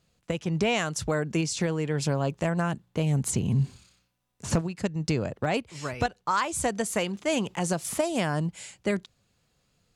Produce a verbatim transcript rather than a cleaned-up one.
they can dance, where these cheerleaders are like, they're not dancing. So we couldn't do it, right? Right. But I said the same thing. As a fan, they're